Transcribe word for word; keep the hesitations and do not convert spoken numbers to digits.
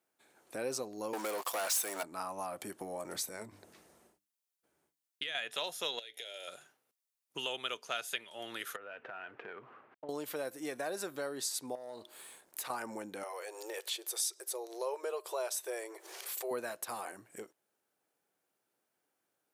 That is a low middle class thing that not a lot of people will understand. Yeah, it's also like a low middle class thing only for that time too. Only for that, yeah. That is a very small time window and niche. It's a it's a low middle class thing for that time. It,